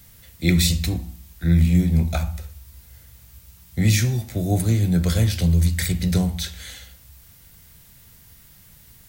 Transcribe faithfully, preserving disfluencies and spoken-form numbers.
Et aussitôt, le lieu nous happe. Huit jours pour ouvrir une brèche dans nos vies trépidantes,